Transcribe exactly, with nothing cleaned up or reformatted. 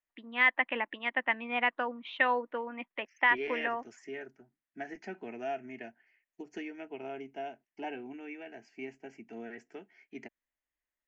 piñata, que la piñata también era todo un show, todo un espectáculo. Cierto, cierto. Me has hecho acordar, mira, justo yo me acordaba ahorita, claro, uno iba a las fiestas y todo esto, y